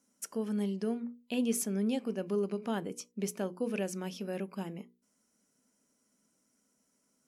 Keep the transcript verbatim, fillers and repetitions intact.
Скованный льдом, Эдисону некуда было бы падать, бестолково размахивая руками.